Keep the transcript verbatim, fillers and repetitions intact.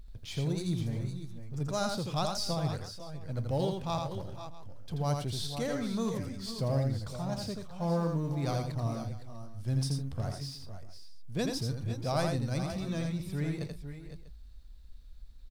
a chilly evening with a glass of hot cider and a bowl of popcorn to watch a scary movie starring the classic horror movie icon Vincent Price. Vincent, who died in nineteen ninety-three at